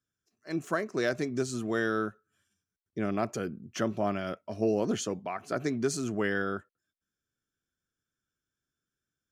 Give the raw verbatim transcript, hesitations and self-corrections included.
and frankly, I think this is where, you know, not to jump on a, a whole other soapbox, I think this is where